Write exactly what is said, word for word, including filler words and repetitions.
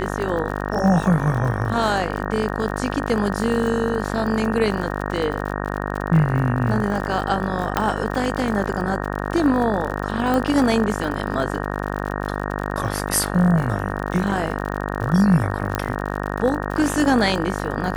ですよ。あ、はいはいはいはい。はい。でこっち来てもじゅうさんねんぐらいになって、うんうんうん、なんでなんかあのあ歌いたいなとかなってもカラオケがないんですよね、まず。あ、そうなんや。え、はい。ないんやカラオケ。ボックスがないんですよ。なんか